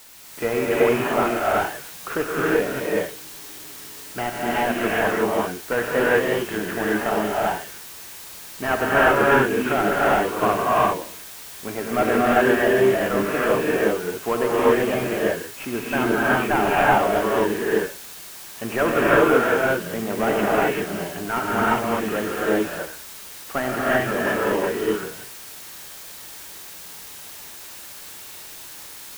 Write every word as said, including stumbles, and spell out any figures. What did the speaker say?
Day twenty-five, Christmas Day. Matthew chapter one, verse eighteen through twenty-five. Now the parable of Christ follows. When his mother Mary had fulfilled before they came together, she was found in the child by the Holy Spirit. And Joseph, Joseph, being a righteous man, and not one great grace, planned to take her away secretly.